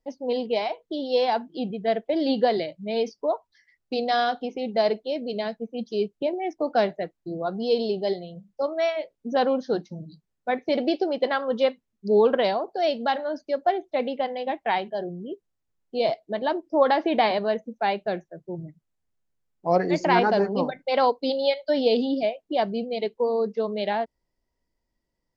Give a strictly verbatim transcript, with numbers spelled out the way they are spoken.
मिल गया है कि ये अब इधर पे लीगल है, मैं इसको बिना किसी डर के, बिना किसी चीज के मैं इसको कर सकती हूँ, अब ये लीगल नहीं है, तो मैं जरूर सोचूंगी। बट फिर भी तुम इतना मुझे बोल रहे हो तो एक बार मैं उसके ऊपर स्टडी करने का ट्राई करूंगी, ये मतलब थोड़ा सी डाइवर्सिफाई कर सकूं मैं और मैं इसमें ट्राई ना करूंगी। देखो, बट मेरा ओपिनियन तो यही है कि अभी मेरे को जो मेरा